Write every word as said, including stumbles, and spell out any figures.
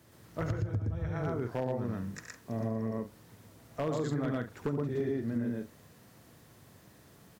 I have a problem. Uh, I was given like twenty-eight minute